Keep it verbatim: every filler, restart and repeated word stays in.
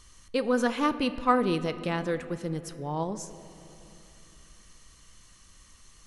It was a happy party that gathered within its walls.